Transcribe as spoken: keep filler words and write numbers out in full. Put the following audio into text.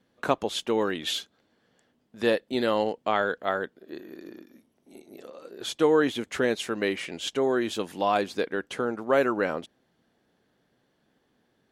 a couple stories that, you know, are, are uh, you know, stories of transformation, stories of lives that are turned right around.